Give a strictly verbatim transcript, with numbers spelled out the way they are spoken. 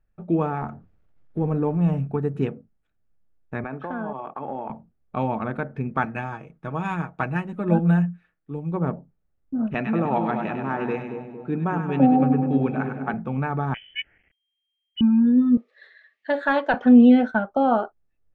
กลัวกลัวมันล้มไงกลัวจะเจ็บจากนั้นก็ค่ะเอาออกเอาออกแล้วก็ถึงปั่นได้แต่ว่าปั่นได้นี่ก็ล้มนะล้มก็แบบแขนถลอกอะแขนลายเลยพื้นบ้านมันเป็นมันเป็นปูนอะปั่นตรงหน้าบ้านอืมคล้ายๆกับทางนี้เลยค่ะก็